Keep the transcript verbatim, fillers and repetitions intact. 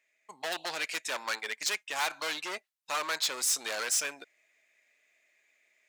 Bol bol hareket yapman gerekecek ki her bölge tamamen çalışsın diye. Yani senin